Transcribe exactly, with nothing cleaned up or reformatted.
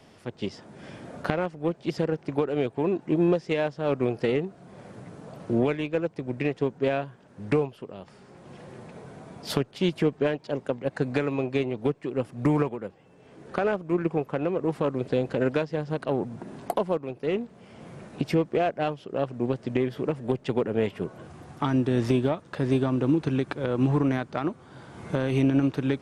fachiisa. Kanaaf gochi isarratti godhame kun dhimma siyaasaa oduun ta'een waliigalatti guddina Itoophiyaa doomsuudhaaf sochii Itoophiyaan calqabde akka galma geenye gochuudhaaf duula godhame. Kanaaf duulli kun kan nama dhuunfaa oduun ta'een kan ergaa siyaasaa qabu qofa oduun ta'een Itoophiyaa dhaamsuudhaaf duubatti deebisuudhaaf gocha godhame jechuudha. አንድ ዜጋ ከዜጋም ደግሞ ትልቅ ምሁር ነው ያጣ ነው። ይሄንንም ትልቅ